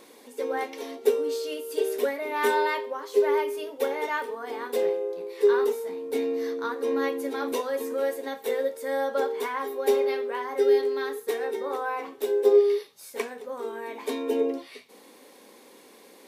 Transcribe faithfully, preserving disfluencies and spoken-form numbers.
He's so wet, Louis sheets, he sweated out like wash rags. He wet out, boy, I'm drinking, I'm singing. On the mic till my voice was, and I fill the tub up halfway, then ride with my surfboard, surfboard.